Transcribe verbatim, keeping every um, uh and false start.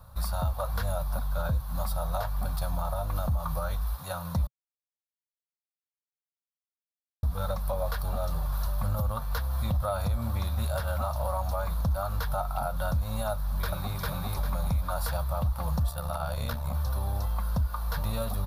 sahabatnya terkait masalah pencemaran nama baik yang di beberapa waktu lalu. Menurut Ibrahim, Billy adalah orang baik dan tak ada niat Billy Billy menghina siapapun. Selain itu, dia juga